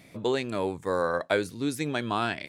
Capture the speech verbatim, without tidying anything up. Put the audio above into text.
Bubbling over. I was losing my mind.